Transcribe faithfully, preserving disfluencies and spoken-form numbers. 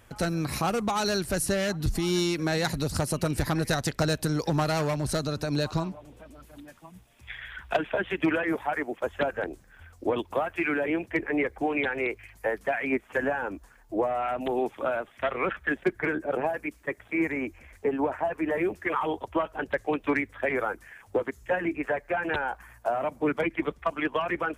حرب على الفساد فيما يحدث خاصة في حملة اعتقالات الأمراء ومصادرة أملاكهم؟ الفاسد لا يحارب فسادا، والقاتل لا يمكن أن يكون يعني داعي السلام، وفرخت الفكر الإرهابي التكفيري الوهابي لا يمكن على الإطلاق أن تكون تريد خيرا. وبالتالي إذا كان رب البيت بالطبل ضاربا